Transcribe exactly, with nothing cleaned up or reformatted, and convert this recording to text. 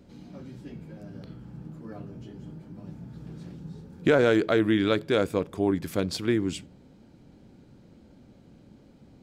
How do you think uh, Corey and James would combine? Yeah, I, I really liked it. I thought Corey defensively was